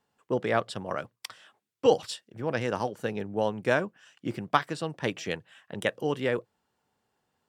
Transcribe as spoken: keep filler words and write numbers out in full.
will be out tomorrow. But if you want to hear the whole thing in one go, you can back us on Patreon and get audio